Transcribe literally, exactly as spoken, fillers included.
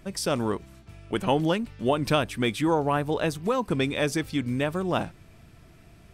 like sunroof. With HomeLink, One Touch makes your arrival as welcoming as if you'd never left.